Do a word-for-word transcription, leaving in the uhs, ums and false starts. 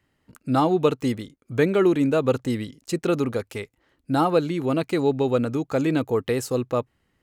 ನಾವು ಬರ್ತೀವಿ, ಬೆಂಗಳೂರಿಂದ ಬರ್ತೀವಿ ಚಿತ್ರದುರ್ಗಕ್ಕೆ, ನಾವಲ್ಲಿ ಒನಕೆ ಓಬವ್ವನದು ಕಲ್ಲಿನ ಕೋಟೆ ಸ್ವಲ್ಪ